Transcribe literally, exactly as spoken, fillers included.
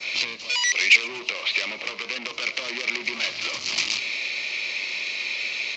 Sì, ricevuto, stiamo provvedendo per toglierli di mezzo.